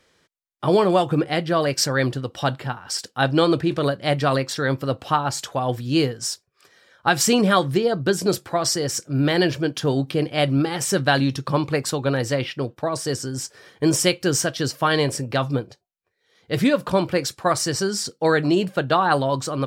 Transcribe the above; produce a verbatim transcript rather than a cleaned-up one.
I want to welcome Agile X R M to the podcast. I've known the people at Agile X R M for the past twelve years. I've seen how their business process management tool can add massive value to complex organizational processes in sectors such as finance and government. If you have complex processes or a need for dialogues on the